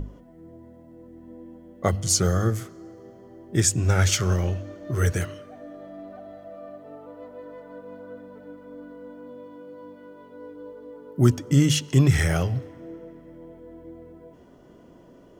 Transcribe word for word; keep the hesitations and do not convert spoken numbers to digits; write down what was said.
Observe its natural rhythm. With each inhale,